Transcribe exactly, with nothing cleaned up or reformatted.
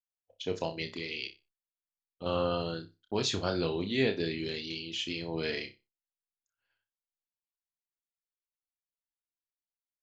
这方面电影。呃，我喜欢娄烨的原因是因为